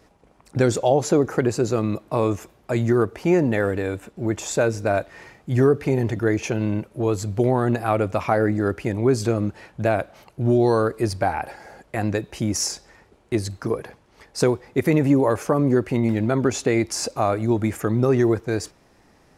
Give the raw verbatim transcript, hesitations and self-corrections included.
There's also a criticism of a European narrative which says that European integration was born out of the higher European wisdom that war is bad and that peace is good. So if any of you are from European Union member states, uh, you will be familiar with this.